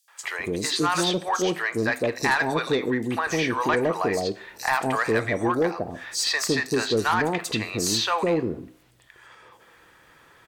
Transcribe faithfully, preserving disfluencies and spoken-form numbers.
drink, drink is not a sports, sports drink that can, that can adequately replenish your electrolytes after a heavy workout, since it does not contain sodium.